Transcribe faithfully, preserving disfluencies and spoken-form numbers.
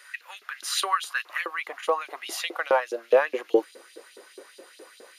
An open source that every controller can be synchronized and manageable.